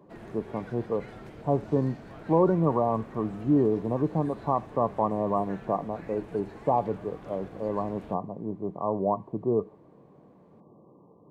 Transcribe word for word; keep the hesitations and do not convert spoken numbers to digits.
this on paper, has been floating around for years, and every time it pops up on airliners dot net, they, they savage it, as airliners dot net users are wont to do.